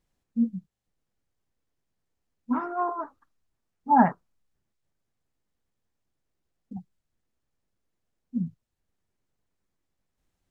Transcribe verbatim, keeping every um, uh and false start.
うん。ああ、はい。うん。